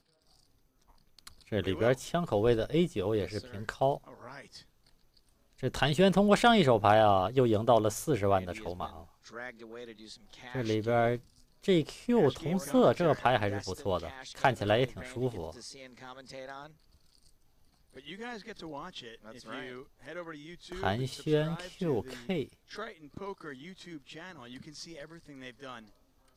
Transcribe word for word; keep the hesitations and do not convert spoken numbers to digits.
这里边枪口位的 A 九 也是平靠。这谭轩通过上一手牌啊，又赢到了四十万的筹码啊。这里边 G Q 同色这个牌还是不错的，看起来也挺舒服。 谭轩 Q K，